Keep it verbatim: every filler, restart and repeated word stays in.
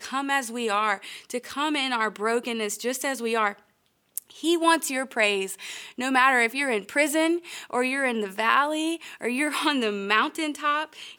come as we are, to come in our brokenness just as we are. He wants your praise. No matter if you're in prison or you're in the valley or you're on the mountaintop,